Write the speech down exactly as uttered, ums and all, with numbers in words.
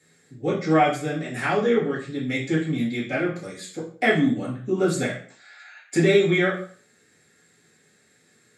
what drives them, and how they are working to make their community a better place for everyone who lives there. Today we are